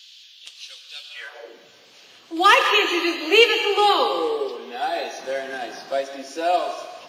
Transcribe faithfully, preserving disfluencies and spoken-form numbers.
Choked up here. Why can't you just leave us alone? Oh, nice. Very nice. Feisty selves.